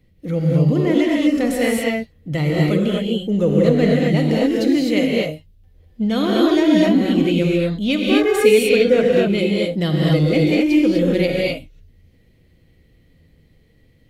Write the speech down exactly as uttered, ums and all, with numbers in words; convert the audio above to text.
ரொம்பவும் நல்ல காரியம் சார். தயவு பண்ணி உங்க உடம்பை நல்லா கவனிச்சுடுங்க. நார்மலா நம்ம இதயம் எவ்வாறு செயல்படுது அப்படின்னு நான் முதல்ல தெரிஞ்சுக்க விரும்புறேன்.